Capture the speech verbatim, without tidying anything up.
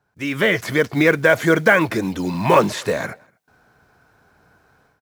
Die Welt wird mir dafür danken, du Monster!